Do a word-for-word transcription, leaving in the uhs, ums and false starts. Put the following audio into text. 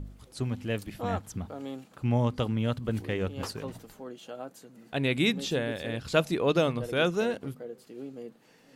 תשומת לב בפני עצמה, כמו תרמיות בנקאיות מסוימות. אני אגיד שחשבתי עוד על הנושא הזה,